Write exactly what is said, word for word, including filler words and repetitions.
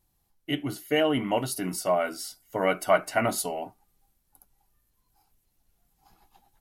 It was fairly modest in size for a titanosaur.